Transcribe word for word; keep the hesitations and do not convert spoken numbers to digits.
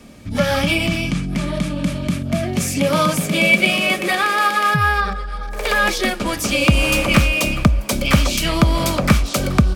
Твоих слез не видно в нашем пути.